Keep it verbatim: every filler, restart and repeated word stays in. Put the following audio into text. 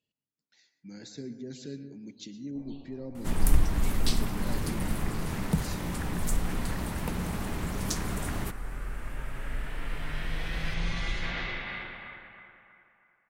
Marcel Janssen, umukinnyi w'umupira w'amaguru w'umudage nibwo yavutse.